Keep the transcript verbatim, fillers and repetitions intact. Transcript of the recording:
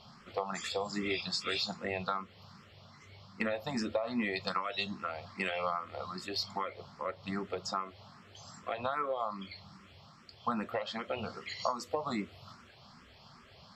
with Dominic Felsier just recently, and um, you know, things that they knew that I didn't know. You know, um, it was just quite a deal. But um, I know um, when the crash happened, I was probably